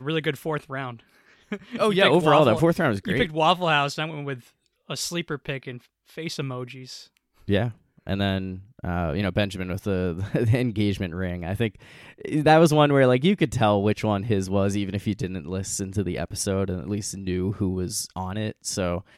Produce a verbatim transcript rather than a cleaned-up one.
really good fourth round. Oh, yeah, overall, Waffle, that fourth round was great. You picked Waffle House, and I went with a sleeper pick and face emojis. Yeah. And then, uh, you know, Benjamin with the, the engagement ring. I think that was one where, like, you could tell which one his was, even if you didn't listen to the episode and at least knew who was on it. So